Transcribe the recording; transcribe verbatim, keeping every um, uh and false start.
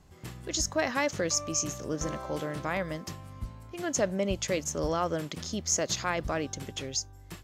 which is quite high for a species that lives in a colder environment. Penguins have many traits that allow them to keep such high body temperatures.